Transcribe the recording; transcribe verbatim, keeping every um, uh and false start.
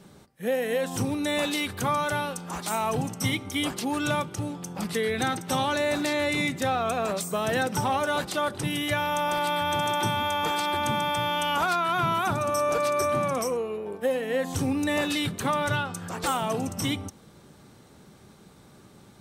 हे सुनेली खर आउ टिकी फूल को डेणा तले नहीं जा बाया घर चटिया हे सुनेली खर आउ टिकी